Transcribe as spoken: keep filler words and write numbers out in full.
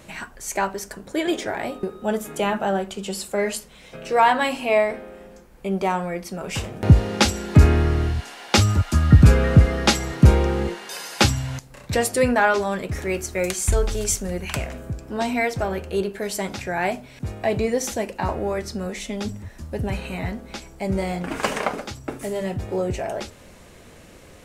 scalp is completely dry. When it's damp, I like to just first dry my hair in downwards motion. Just doing that alone, it creates very silky, smooth hair. My hair is about like eighty percent dry. I do this like outwards motion with my hand, and then and then I blow dry like